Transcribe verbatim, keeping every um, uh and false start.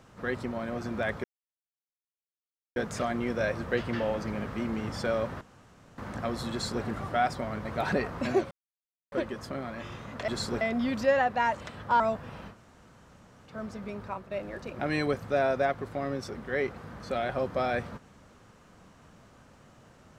Breaking ball, and it wasn't that good. Good, so I knew that his breaking ball wasn't going to beat me. So I was just looking for fastball, and I got it. And put a good swing on it. Just look. And you did at that. Uh, in terms of being confident in your team. I mean, with uh, that performance, great. So I hope I